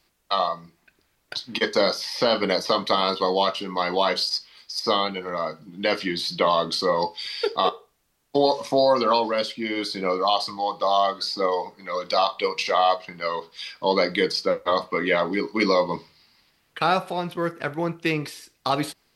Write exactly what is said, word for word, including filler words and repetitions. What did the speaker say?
um, get to seven at sometimes by watching my wife's son and uh, nephew's dog. So uh, four, four, they're all rescues. You know, they're awesome old dogs. So, you know, adopt, don't shop, you know, all that good stuff. But, yeah, we we love them. Kyle Farnsworth, everyone thinks, obviously,